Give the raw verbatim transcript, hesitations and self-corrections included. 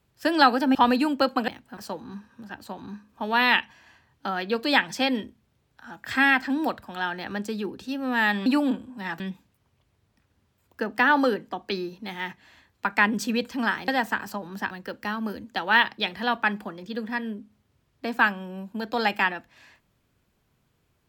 ซึ่งเราก็จะไม่พอไม่ยุ่งปุ๊บมันก็สะสมสะสมเพราะว่าเอ่อยกตัวอย่างเช่นค่าทั้งหมดของเราเนี่ยมันจะอยู่ที่ประมาณยุ่งนะครับเกือบ เก้าหมื่น ต่อปีนะคะประกันชีวิตทั้งหลายก็จะสะสมสะมันเกือบ เก้าหมื่น แต่ว่าอย่างถ้าเราปันผลอย่างที่ทุกท่านได้ฟังเมื่อต้นรายการแบบ